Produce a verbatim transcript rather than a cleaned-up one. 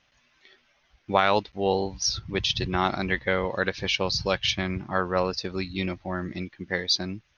Wild wolves which did not undergo artificial selection are relatively uniform in comparison.